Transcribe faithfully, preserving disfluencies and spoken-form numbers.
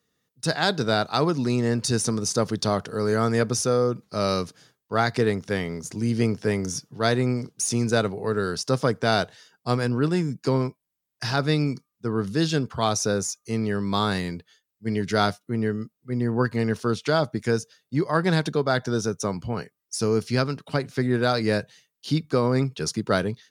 to add to that, I would lean into some of the stuff we talked earlier on in the episode of bracketing things, leaving things, writing scenes out of order, stuff like that. Um, and really going, having the revision process in your mind when you're draft, when you're, when you're working on your first draft, because you are going to have to go back to this at some point. So if you haven't quite figured it out yet, keep going, just keep writing,